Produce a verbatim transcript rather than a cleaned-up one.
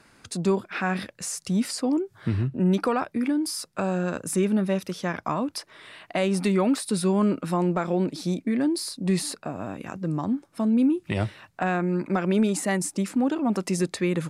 door haar stiefzoon, mm-hmm. Nicola Ulens, uh, zevenenvijftig jaar oud. Hij is de jongste zoon van baron Guy Ulens, dus uh, ja, de man van Mimi. Ja. Um, maar Mimi is zijn stiefmoeder, want het is de tweede